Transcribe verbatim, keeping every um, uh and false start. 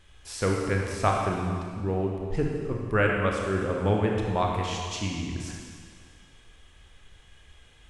Soaked and softened, rolled pith of bread mustard, a moment mawkish cheese.